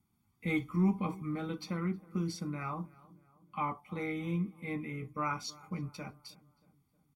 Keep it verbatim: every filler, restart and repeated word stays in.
A group of military personnel are playing in a brass quintet.